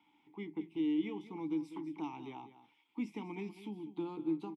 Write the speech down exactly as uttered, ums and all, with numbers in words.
qui perché io sono del sud Italia, qui stiamo nel sud del Giappone.